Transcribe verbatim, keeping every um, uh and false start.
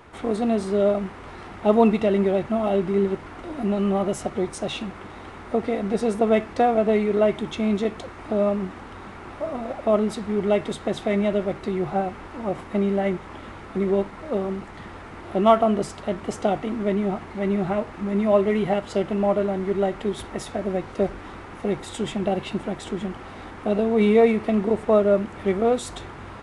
Frozen is uh, I won't be telling you right now. I'll deal with in another separate session. Okay, this is the vector, whether you like to change it um, or else if you would like to specify any other vector you have of any line when you work um, not on the st at the starting, when you when you have when you already have certain model and you'd like to specify the vector for extrusion, direction for extrusion. But over here you can go for um, reversed,